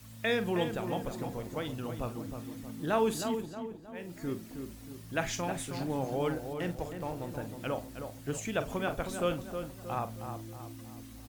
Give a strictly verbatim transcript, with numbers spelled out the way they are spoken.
involontairement, parce qu'encore une fois, ils ne l'ont pas voulu. Là aussi, il faut comprendre que la chance joue un rôle important dans ta vie. Alors, je suis la première personne à... à, à